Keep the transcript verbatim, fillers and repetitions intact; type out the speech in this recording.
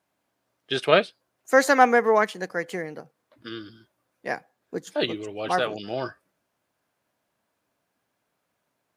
Just twice? First time I'm ever watching the Criterion, though. Mm. Yeah. Which I thought you would have watched that one more.